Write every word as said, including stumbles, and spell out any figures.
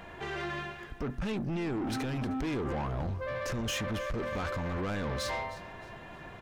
But Pape knew it was going to be a while till she was put back on the rails.